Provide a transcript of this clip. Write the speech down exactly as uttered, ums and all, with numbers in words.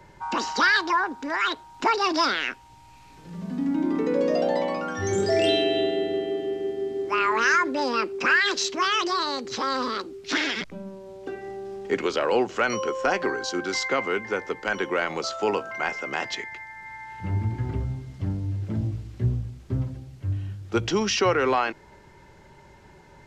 The shadow boy put it out. Well, I'll be a password egghead. It was our old friend Pythagoras who discovered that the pentagram was full of mathemagic. The two shorter lines